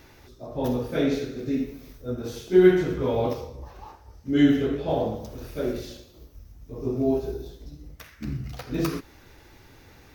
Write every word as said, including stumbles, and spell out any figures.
upon the face of the deep, and the Spirit of God moved upon the face of the waters. This